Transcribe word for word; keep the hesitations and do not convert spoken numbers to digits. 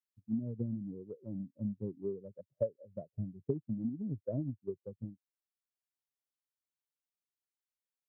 if you know them and you're and, and that you're like a part of that conversation, and even with friends, which I think